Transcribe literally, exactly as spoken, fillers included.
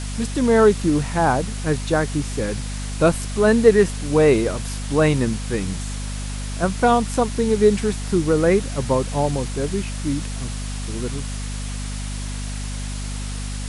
Mister Merrithew had, as Jackie said, the splendidest way of splainin' things, and found something of interest to relate about almost every street of the little city.